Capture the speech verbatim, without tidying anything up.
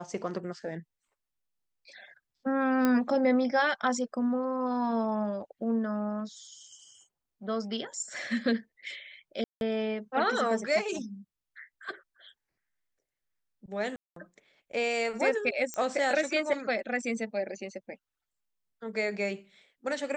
¿Hace cuánto que no se ven? Mm, con mi amiga hace como unos dos días, eh, porque se Ah, fue ok. hace poco. Bueno. Eh, Sí, bueno, es que es, o se- sea, yo creo recién se que... fue, recién se fue, recién se fue. Ok, ok. Bueno, yo creo